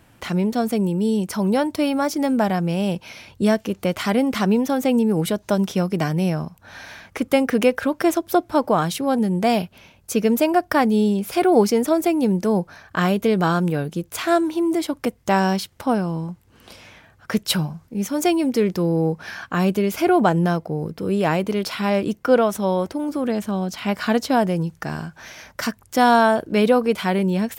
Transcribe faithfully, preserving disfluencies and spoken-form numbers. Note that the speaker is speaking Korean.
담임 선생님이 정년 퇴임하시는 바람에 이 학기 때 다른 담임 선생님이 오셨던 기억이 나네요. 그땐 그게 그렇게 섭섭하고 아쉬웠는데 지금 생각하니 새로 오신 선생님도 아이들 마음 열기 참 힘드셨겠다 싶어요. 그쵸. 이 선생님들도 아이들을 새로 만나고 또 이 아이들을 잘 이끌어서 통솔해서 잘 가르쳐야 되니까 각자 매력이 다른 이 학생